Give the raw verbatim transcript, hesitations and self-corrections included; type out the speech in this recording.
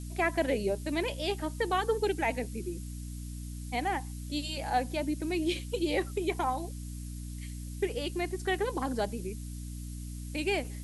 क्या कर रही हो? तो मैंने एक हफ्ते बाद उनको रिप्लाई करती थी, है ना, कि अ, कि अभी तो मैं ये ये यहाँ हूँ। फिर एक मैसेज करके मैं भाग जाती थी, ठीक है।